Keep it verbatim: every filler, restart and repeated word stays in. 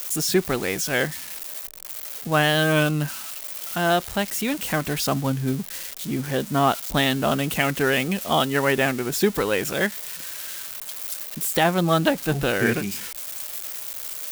It's a super laser. When, uh, Plex, you encounter someone who you had not planned on encountering on your way down to the super laser. It's Davin Lundek the Third. Okay.